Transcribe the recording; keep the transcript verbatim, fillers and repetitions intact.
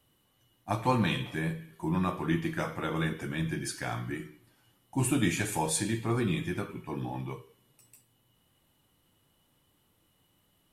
Attualmente, con una politica prevalentemente di scambi, custodisce fossili provenienti da tutto il mondo.